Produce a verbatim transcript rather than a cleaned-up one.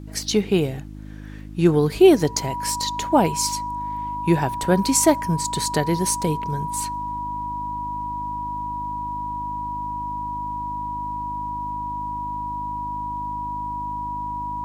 text you hear. You will hear the text twice. You have twenty seconds to study the statements.